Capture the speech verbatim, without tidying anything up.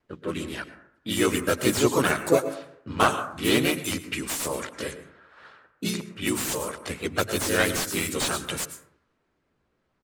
Topolinia, io vi battezzo con acqua, ma viene il più forte. Il più forte che battezzerai in Spirito Santo.